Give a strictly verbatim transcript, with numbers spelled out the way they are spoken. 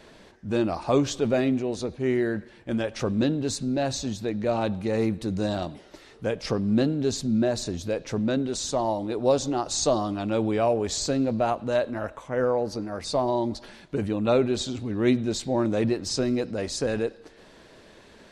Then a host of angels appeared, and that tremendous message that God gave to them, that tremendous message, that tremendous song, it was not sung. I know we always sing about that in our carols and our songs, but if you'll notice as we read this morning, they didn't sing it, they said it.